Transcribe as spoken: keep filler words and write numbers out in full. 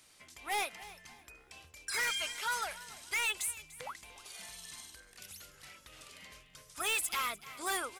Red! Perfect color! Thanks! Please add blue!